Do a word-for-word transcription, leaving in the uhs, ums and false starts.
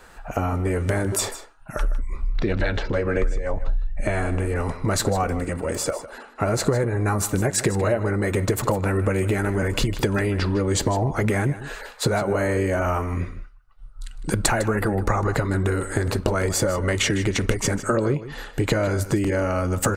um, the event, or the event Labor Day sale, and you know my squad in the giveaway. So all right, let's go ahead and announce the next giveaway. I'm going to make it difficult on everybody again. I'm going to keep the range really small again, so that way um, the tiebreaker will probably come into into play. So make sure you get your picks in early, because the uh, the first